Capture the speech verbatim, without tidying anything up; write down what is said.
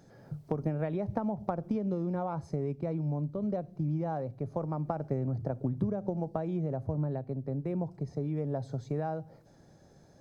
porque en realidad estamos partiendo de una base de que hay un montón de actividades que forman parte de nuestra cultura como país, de la forma en la que entendemos que se vive en la sociedad.